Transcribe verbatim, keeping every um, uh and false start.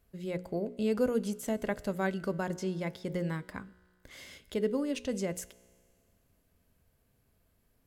wieku jego rodzice traktowali go bardziej jak jedynaka. Kiedy był jeszcze dzieckiem,